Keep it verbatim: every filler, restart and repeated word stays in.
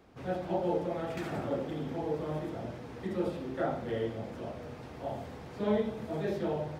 那透过中央市场的建议，透过中央市场去做修改的动作。哦，所以我在想，